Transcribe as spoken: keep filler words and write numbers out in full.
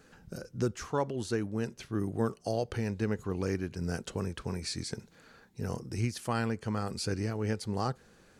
Uh, the troubles they went through weren't all pandemic related in that twenty twenty season. You know, he's finally come out and said, yeah, we had some lock.